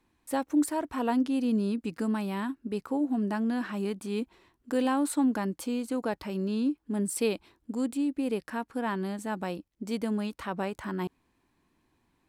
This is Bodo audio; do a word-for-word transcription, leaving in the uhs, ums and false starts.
जाफुंसार फालांगिरिनि बिगोमाया बेखौ हमदांनो हायो दि गोलाव समगान्थि जौगाथायनि मोनसे गुदि बेरेखाफोरानो जाबाय दिदोमै थाबाय थानाय।